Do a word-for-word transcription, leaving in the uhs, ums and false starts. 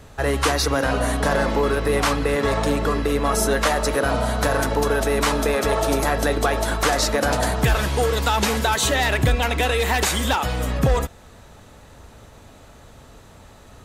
अरे कैश भरन करनपुर दे मुंडे वेखी गुंडी मस अटैच करन करनपुर दे मुंडे वेखी हेडलाइट बाइक फ्लैश करन करनपुर दा मुंडा शहर गंगन करे है झीला।